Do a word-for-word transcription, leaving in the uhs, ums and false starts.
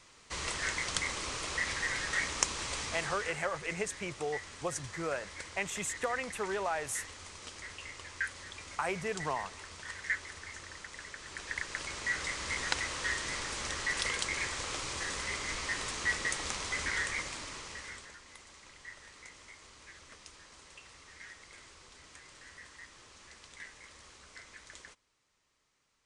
And her and, her and his people was good. And she's starting to realize, I did wrong.